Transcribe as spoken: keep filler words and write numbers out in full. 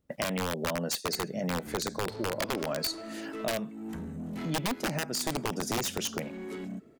annual wellness visit, annual physical or otherwise, um, you need to have a suitable disease for screening.